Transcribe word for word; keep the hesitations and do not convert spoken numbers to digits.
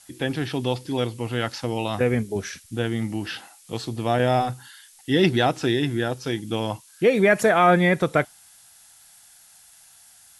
ten, čo išiel do Steelers, bože, jak sa volá? Devin Bush. Devin Bush. To sú dvaja. Je ich viacej, je ich viacej, kto... Je ich viacej, ale nie je to tak